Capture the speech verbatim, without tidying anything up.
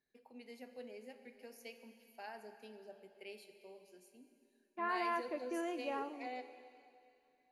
E comida japonesa, porque eu sei como que faz, eu tenho os apetrechos todos, assim. Mas eu Caraca, tô que sem. legal.